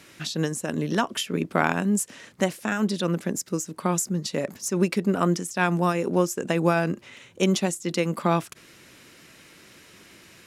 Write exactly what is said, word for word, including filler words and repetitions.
fashion and certainly luxury brands, they're founded on the principles of craftsmanship. So we couldn't understand why it was that they weren't interested in craft.